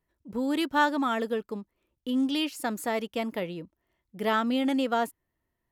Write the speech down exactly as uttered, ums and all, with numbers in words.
ഭൂരിഭാഗം ആളുകൾക്കും ഇംഗ്ലീഷ് സംസാരിക്കാൻ കഴിയും, ഗ്രാമീണ നിവാസികൾക്ക്